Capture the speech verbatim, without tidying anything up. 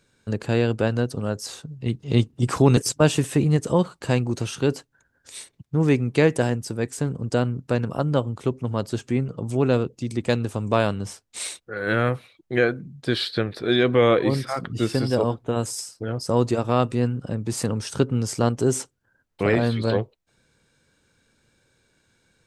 eine Karriere beendet und als I I Ikone. Zum Beispiel für ihn jetzt auch kein guter Schritt, nur wegen Geld dahin zu wechseln und dann bei einem anderen Club nochmal zu spielen, obwohl er die Legende von Bayern ist. Ja, ja, das stimmt. Ja, aber ich Und sag, ich das ist finde auch, auch, dass ja, Saudi-Arabien ein bisschen umstrittenes Land ist, vor echt allem weil so.